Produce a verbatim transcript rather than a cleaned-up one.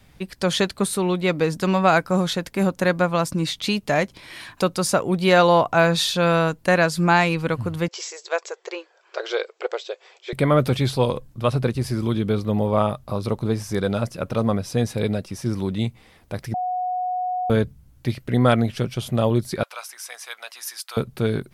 To všetko sú ľudia bez domova, ako ho všetkého treba vlastne sčítať. Toto sa udialo až teraz v máji v roku dvetisícdvadsaťtri. Takže, prepáčte, že keď máme to číslo dvadsaťtri tisíc ľudí bez domova z roku dvetisícjedenásť a teraz máme sedemdesiatjeden tisíc ľudí, tak tých to je tých primárnych, čo, čo sú na ulici a teraz tých sedemdesiatjeden tisíc, to, to je